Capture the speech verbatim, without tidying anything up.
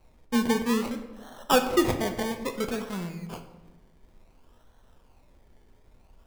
In conclusion, I push their barefoot little hands.